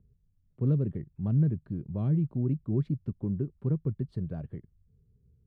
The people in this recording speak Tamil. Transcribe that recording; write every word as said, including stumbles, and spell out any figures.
புலவர்கள் மன்னருக்கு வாழி கூறிக் கோஷித்துக் கொண்டு புறப்பட்டுச் சென்றார்கள்.